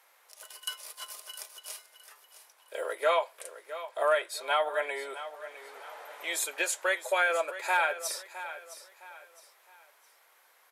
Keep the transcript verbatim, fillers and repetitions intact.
There we go. There we go. All right, so now we're going to use some disc brake quiet on the pads.